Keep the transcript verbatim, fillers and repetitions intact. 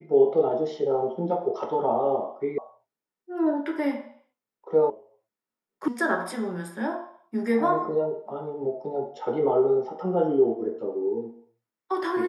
뭐 어떤 아저씨랑 손잡고 가더라. 그 얘기 어머 어떡해. 그래 진짜 납치범이었어요? 아니 유괴범? 그냥 아니 뭐 그냥 자기 말로는 사탕 가지려고 그랬다고. 아 당연 음.